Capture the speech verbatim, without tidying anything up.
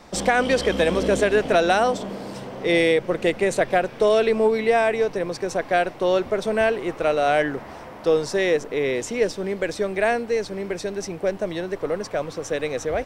Los cambios que tenemos que hacer de traslados, eh, porque hay que sacar todo el inmobiliario, tenemos que sacar todo el personal y trasladarlo. Entonces, eh, sí, es una inversión grande, es una inversión de cincuenta millones de colones que vamos a hacer en ese valle.